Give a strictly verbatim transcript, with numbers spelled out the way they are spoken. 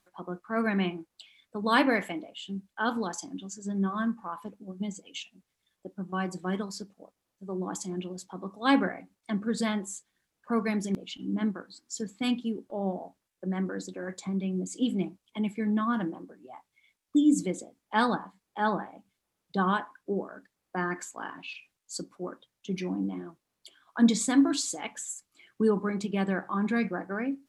public programming. The Library Foundation of Los Angeles is a nonprofit organization that provides vital support to the Los Angeles Public Library and presents programs and members. So thank you all the members that are attending this evening. And if you're not a member yet, please visit lfla dot org backslash support to join now. On December sixth, we will bring together Andre Gregory